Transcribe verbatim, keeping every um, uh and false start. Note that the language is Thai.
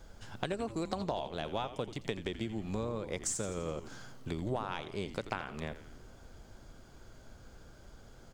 อันนี้ก็คือต้องบอกแหละว่าคนที่เป็น Baby Boomer X หรือ Y เองก็ตามเนี่ย